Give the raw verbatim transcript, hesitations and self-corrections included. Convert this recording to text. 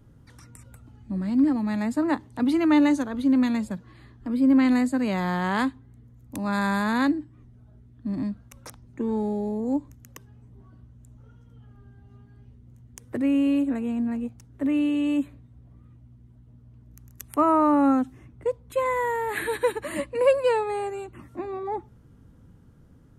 Mau main nggak? Mau main laser nggak? Abis ini main laser, abis ini main laser, abis ini main laser ya. One, mm-mm. two, three, lagi yang ini lagi, three, four. Good job, Ninja Mary.